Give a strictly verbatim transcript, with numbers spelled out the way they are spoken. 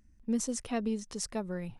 Missus Kebby's discovery.